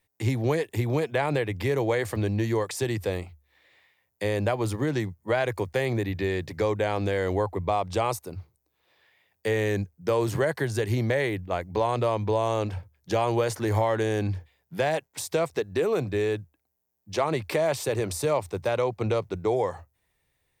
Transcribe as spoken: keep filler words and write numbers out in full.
he went he went down there to get away from the New York City thing. And that was a really radical thing that he did, to go down there and work with Bob Johnston. And those records that he made, like Blonde on Blonde, John Wesley Hardin, that stuff that Dylan did, Johnny Cash said himself that that opened up the door.